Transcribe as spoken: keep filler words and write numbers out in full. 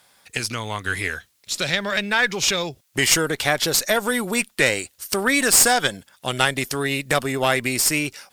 is no longer here. It's the Hammer and Nigel Show. Be sure to catch us every weekday, three to seven on ninety-three W I B C